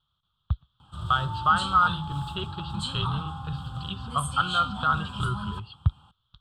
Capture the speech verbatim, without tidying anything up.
Bei zweimaligem täglichen Training ist dies auch anders gar nicht möglich.